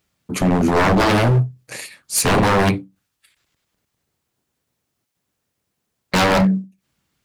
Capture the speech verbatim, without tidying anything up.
Último jogo, né? Seu gol, hein?